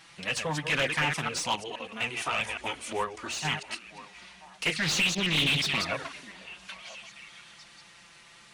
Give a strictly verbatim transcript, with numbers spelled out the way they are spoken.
And that's where we get a confidence level of ninety-five point four percent. Take your seasoning needs,